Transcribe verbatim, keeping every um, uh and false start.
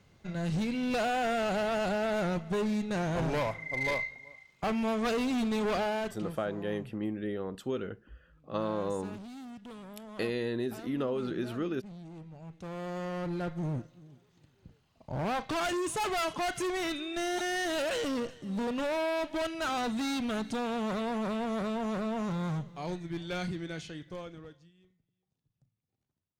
نهلا بين Allah Allah it's in the fighting game community on Twitter, um and it's, you know, it's, it's really وقد سبقت مني ذنوب عظيمة. أعوذ بالله من الشيطان الرجيم.